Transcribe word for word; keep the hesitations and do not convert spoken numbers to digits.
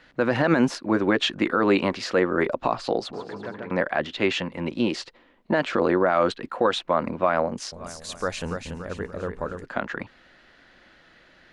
The vehemence with which the early anti-slavery apostles were conducting their agitation in the East naturally roused a corresponding violence expression in every other part of the country.